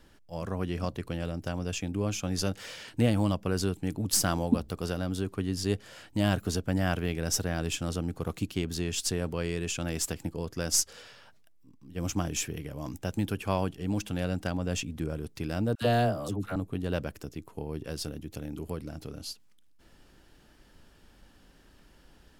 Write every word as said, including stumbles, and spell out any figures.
arra, hogy egy hatékony ellentámadás indulhasson, hiszen néhány hónappal ezelőtt még úgy számolgattak az elemzők, hogy ez nyár közepe, nyár vége lesz reálisan az, amikor a kiképzés célba ér, és a nehéz technika ott lesz. Ugye most május vége van. Tehát minthogyha hogy egy mostani ellentámadás idő előtti lenne, de az ukránok ugye lebegtetik, hogy ezzel együtt elindul. Hogy látod ezt?